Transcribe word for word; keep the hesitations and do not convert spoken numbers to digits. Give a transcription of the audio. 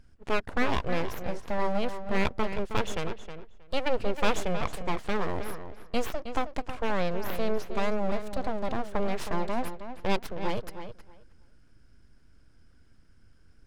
Their quietness is the relief brought by confession, even confession to their fellows. Is it that the crime seems then lifted a little from their shoulders, and its weight